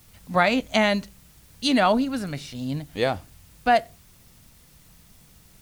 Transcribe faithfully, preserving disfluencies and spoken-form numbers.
right? And, you know, he was a machine. Yeah. But